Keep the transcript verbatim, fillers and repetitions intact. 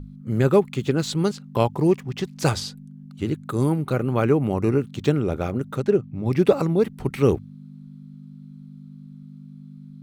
مےٚ گوٚو کچنس منٛز کاکروچ ؤچھتھ ژس ییٚلہ کٲم کرن والیو ماڈیولر کچن لگاونہٕ خٲطرٕ موجودٕ المارِ پھُٹرٲو۔